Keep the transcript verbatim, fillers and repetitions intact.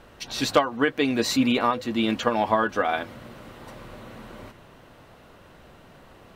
to start ripping the C D onto the internal hard drive.